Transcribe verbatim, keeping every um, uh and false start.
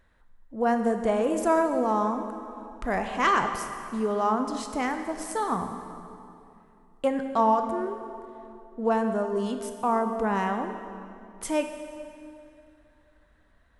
When the days are long, perhaps you'll understand the song. In autumn, when the leaves are brown, take